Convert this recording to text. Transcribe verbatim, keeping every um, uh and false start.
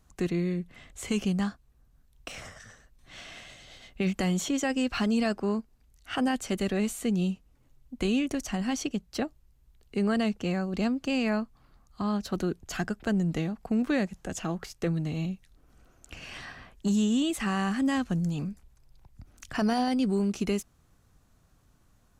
곡들을 세 개나? 크. 일단 시작이 반이라고 하나 제대로 했으니 내일도 잘 하시겠죠? 응원할게요. 우리 함께해요. 아, 저도 자극받는데요. 공부해야겠다. 자옥씨 때문에. 이이사일 번님. 가만히 모은 기대